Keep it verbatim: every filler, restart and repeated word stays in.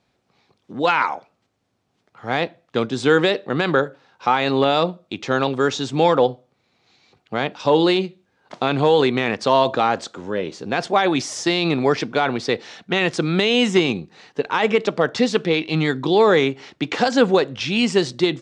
Wow. All right? Don't deserve it. Remember, high and low, eternal versus mortal. Right? Holy, unholy. Man, it's all God's grace. And that's why we sing and worship God and we say, man, it's amazing that I get to participate in your glory because of what Jesus did